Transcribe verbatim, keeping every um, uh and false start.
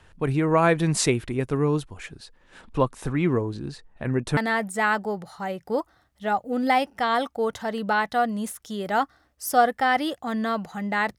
but he arrived in safety at the rose bushes, plucked three roses, and returned. आना जागो भएको र उनलाई कालकोठरीबाट निस्किएर सरकारी अन्न भण्डार